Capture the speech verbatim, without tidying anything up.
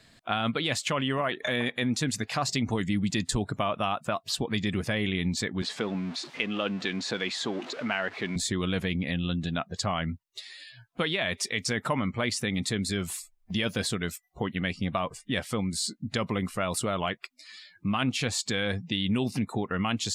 Um, but yes, Charlie, you're right. Uh, in terms of the casting point of view, we did talk about that. That's what they did with Aliens. It was filmed in London, so they sought Americans who were living in London at the time. But yeah, it's, it's a commonplace thing in terms of the other sort of point you're making about, yeah, films doubling for elsewhere, like Manchester, the northern quarter of Manchester